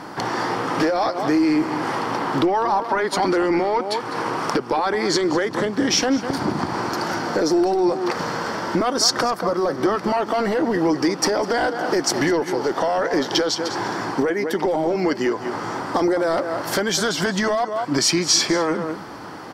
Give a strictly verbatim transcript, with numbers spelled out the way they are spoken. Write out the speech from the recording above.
The, uh, the door operates on the remote. The body is in great condition. There's a little, not a scuff, but like dirt mark on here. We will detail that. It's beautiful. The car is just ready to go home with you. I'm gonna finish this video up. The seats here